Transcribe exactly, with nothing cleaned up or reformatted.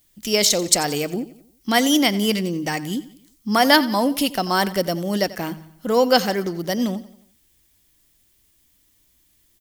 ವ್ಯಕ್ತಿಯ ಶೌಚಾಲಯವು ಮಲಿನ ನೀರಿನಿಂದಾಗಿ ಮಲ-ಮೌಖಿಕ ಮಾರ್ಗದ ಮೂಲಕ ರೋಗ ಹರಡುವುದನ್ನು